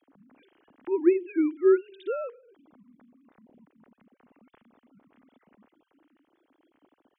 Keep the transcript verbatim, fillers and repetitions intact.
We'll read through verse seven.